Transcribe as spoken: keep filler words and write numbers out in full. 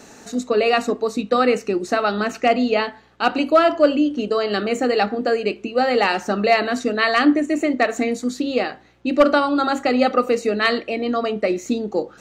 sus colegas opositores que usaban mascarilla, aplicó alcohol líquido en la mesa de la Junta Directiva de la Asamblea Nacional antes de sentarse en su silla y portaba una mascarilla profesional N noventa y cinco.